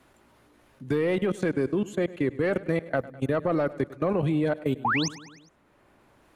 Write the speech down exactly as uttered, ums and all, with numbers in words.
De ello se deduce que Verne admiraba la tecnología e industria.